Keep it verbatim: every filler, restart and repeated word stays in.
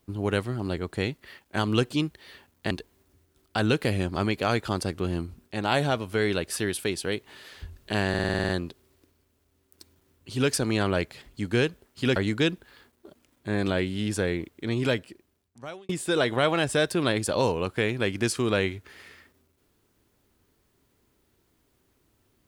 whatever. I'm like, okay. And I'm looking, and I look at him. I make eye contact with him, and I have a very like serious face, right? And he looks at me. I'm like, you good? He like, are you good? And like he's like, and he like, right when he said like, right when I said to him, like he's like, oh, okay, like this fool like.